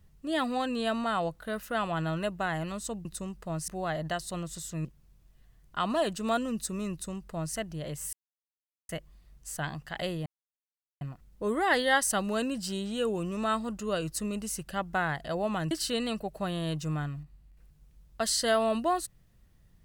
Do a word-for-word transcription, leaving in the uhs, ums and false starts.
ne ɛho nneɛma a wɔkrafra amana ne baa no nso ntum pɔnse bo a ɛda so no soso ama adwuma no ntumi ntum pɔnse de ɛsɛ sanka ɛyɛ no. Owura Ayera Samoa ni gye yie wɔ nnwuma ahodoɔ a etumi de sika baa ɛwɔ man tikyire ne nkokɔnyɛn adwuma no. Ɔhyɛ wɔn bɔn